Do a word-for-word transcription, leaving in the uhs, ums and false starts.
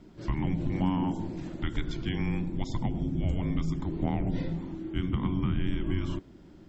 sannan kuma daga cikin wasu abubuwa wanda suka faru inda Allah ya yabe su